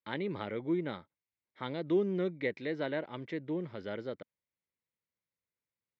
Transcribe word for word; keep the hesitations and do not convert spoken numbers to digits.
आनी म्हारगूय ना. हांगा दोन नग घेतले जाल्यार आमचे दोन हजार जाता.